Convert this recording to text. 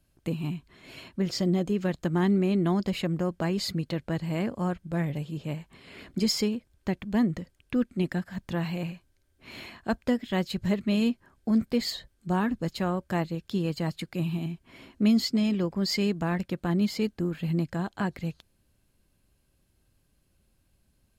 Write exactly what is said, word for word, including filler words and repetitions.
हैं। विल्सन नदी वर्तमान में नौ दशमलव बाईस मीटर पर है और बढ़ रही है, जिससे तटबंध टूटने का खतरा है। अब तक राज्य भर में उनतीस बाढ़ बचाव कार्य किए जा चुके हैं। मिन्स ने लोगों से बाढ़ के पानी से दूर रहने का आग्रह किया।